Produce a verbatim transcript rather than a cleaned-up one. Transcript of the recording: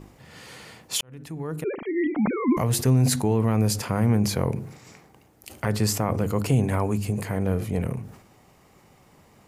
started to work. I was still in school around this time, and so I just thought, like, okay, now we can kind of, you know,